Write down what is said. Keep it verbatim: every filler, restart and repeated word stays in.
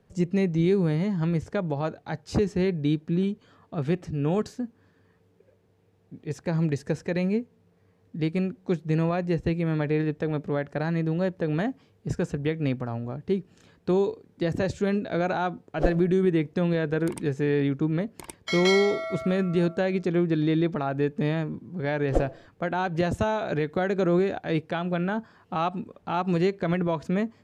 जितने दिए हुए हैं हम इसका बहुत अच्छे से डीपली और विथ नोट्स इसका हम डिस्कस करेंगे। लेकिन कुछ दिनों बाद जैसे कि मैं मटेरियल जब तक मैं प्रोवाइड करा नहीं दूंगा जब तक मैं इसका सब्जेक्ट नहीं पढ़ाऊंगा, ठीक। तो जैसा स्टूडेंट अगर आप अदर वीडियो भी देखते होंगे अदर जैसे यूट्यूब में, तो उसमें ये होता है कि चलो जल्दी जल्दी पढ़ा देते हैं वगैरह ऐसा, बट आप जैसा रिक्वायर्ड करोगे एक काम करना, आप आप मुझे कमेंट बॉक्स में